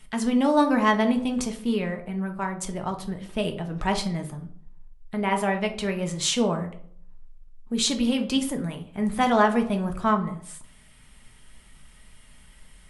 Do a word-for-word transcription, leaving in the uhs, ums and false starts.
as we no longer have anything to fear in regard to the ultimate fate of Impressionism, and as our victory is assured, we should behave decently and settle everything with calmness.